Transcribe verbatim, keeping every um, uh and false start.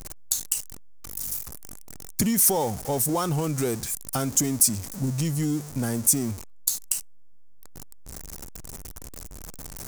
three four of one hundred twenty will give you nineteen.